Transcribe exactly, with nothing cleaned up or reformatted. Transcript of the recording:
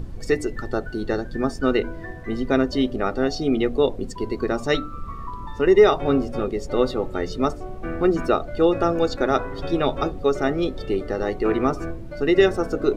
苦節語っていただきますので、身近な地域の新しい魅力を見つけてください。それでは本日のゲストを紹介します。本日は京丹後市から比企野明子さんに来ていただいております。それでは早速